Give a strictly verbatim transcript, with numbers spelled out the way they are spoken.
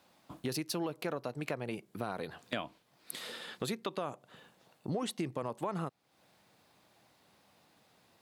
Ja sitten sulle kerrotaan, että mikä meni väärin. Joo. No sitten tota, muistiinpanot vanhan